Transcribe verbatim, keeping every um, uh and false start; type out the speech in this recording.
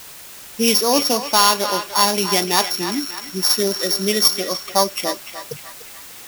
He is also father of Ali Yannati, who served as Minister of Culture.